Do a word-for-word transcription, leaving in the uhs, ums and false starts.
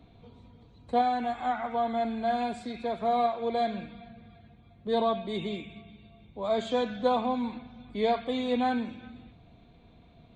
كان أعظم الناس تفاؤلاً بربه وأشدهم يقيناً